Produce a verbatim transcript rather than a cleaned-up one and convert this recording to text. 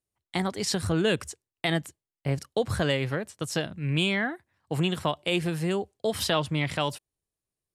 En dat is ze gelukt. En het heeft opgeleverd dat ze meer, of in ieder geval evenveel, of zelfs meer geld